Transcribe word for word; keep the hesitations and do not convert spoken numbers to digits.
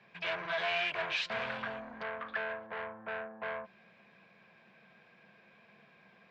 im Regen stehen.